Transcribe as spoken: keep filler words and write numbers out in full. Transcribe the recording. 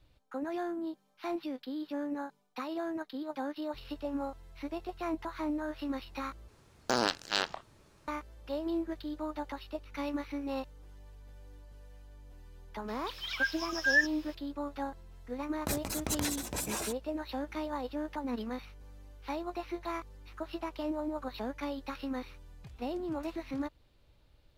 このように、さんじゅうキー以上の、大量のキーを同時押ししても、すべてちゃんと反応しました。あ、ゲーミングキーボードとして使えますね。とまあ、こちらのゲーミングキーボード、グラマー ブイツーティー についての紹介は以上となります。最後ですが、少しだけ音をご紹介いたします。例に漏れずスマ